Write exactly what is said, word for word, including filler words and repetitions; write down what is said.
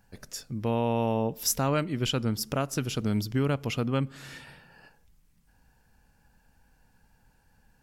Bo wstałem i wyszedłem z pracy, wyszedłem z biura, poszedłem